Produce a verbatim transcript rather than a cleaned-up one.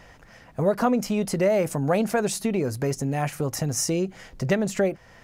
And we're coming to you today from Rainfeather Studios based in Nashville, Tennessee, to demonstrate